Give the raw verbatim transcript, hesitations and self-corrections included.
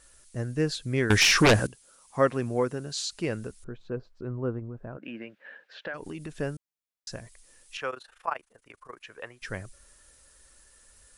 and this mere shred, hardly more than a skin that persists in living without eating, stoutly defends the sack, shows fight at the approach of any tramp.